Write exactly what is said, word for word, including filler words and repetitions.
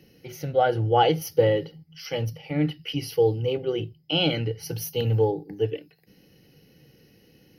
It symbolized widespread, transparent, peaceful, neighborly, and sustainable living.